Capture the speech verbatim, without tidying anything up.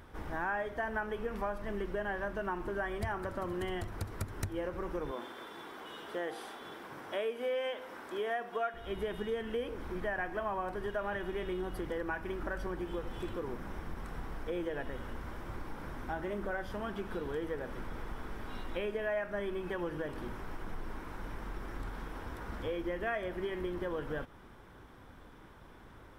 হ্যাঁ এটার নাম লিখবেন, ফার্স্ট নেম লিখবেন। আর এটা তো নাম তো জানি না, আমরা তো আপনি ইয়ের উপর করবো শেষ। এই যে ইউ হ্যাভ গট এই যে অ্যাফিলিয়েট লিঙ্ক এটা রাখলাম। আপাতত যেহেতু আমার অ্যাফিলিয়েট লিঙ্ক হচ্ছে এটা মার্কেটিং করার সময় ঠিক ঠিক করবো এই জায়গাটায়, মার্কেটিং করার সময় ঠিক করবো এই জায়গাতে। এই জায়গায় আপনার এই লিঙ্কটা বসবে আর কি, এই জায়গায় অ্যাফিলিয়েট লিঙ্কটা বসবে।